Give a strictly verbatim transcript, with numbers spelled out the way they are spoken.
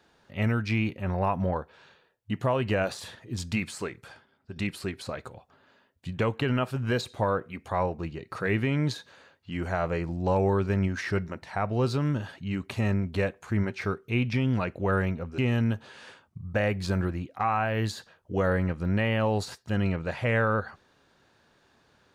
energy, and a lot more. You probably guessed it's deep sleep, the deep sleep cycle. If you don't get enough of this part, you probably get cravings. You have a lower than you should metabolism. You can get premature aging, like wearing of the skin, bags under the eyes, wearing of the nails, thinning of the hair.